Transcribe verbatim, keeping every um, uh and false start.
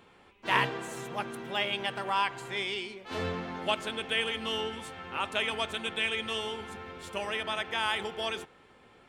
That's what's playing at the Roxy. What's in the Daily News? I'll tell you what's in the Daily News. Story about a guy who bought his